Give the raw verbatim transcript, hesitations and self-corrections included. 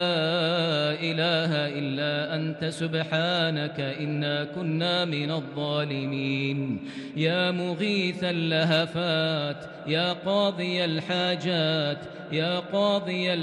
إله إلا أنت سبحانك إنا كنا من الظالمين يا مغيث اللهفات يا قاضي الحاجات يا قاضي